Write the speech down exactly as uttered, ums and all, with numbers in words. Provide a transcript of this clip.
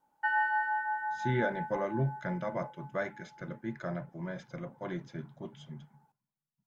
Siiani pole Lukken tabatud väikestele pikanäpumeestele politseid kutsunud.